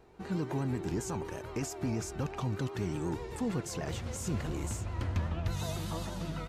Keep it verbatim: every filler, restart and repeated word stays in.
සිංහල ගුවන්විදුලිය සමග S B S dot com dot A U forward slash sinhalese